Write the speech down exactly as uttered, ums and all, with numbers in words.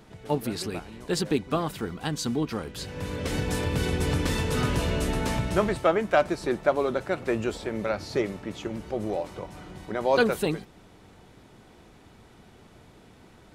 Obviously, there's a big bathroom and some wardrobes. Non vi spaventate se il tavolo da carteggio sembra semplice, un po' vuoto. Una volta Don't think